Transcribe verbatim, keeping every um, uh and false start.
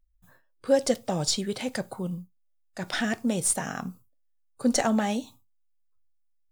เพื่อจะต่อชีวิตให้กับคุณกับ HeartMate สามคุณจะเอาไหม